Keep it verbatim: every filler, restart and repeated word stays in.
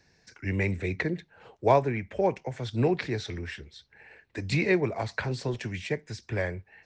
remain vacant, while the report offers no clear solutions. The D A will ask Council to reject this plan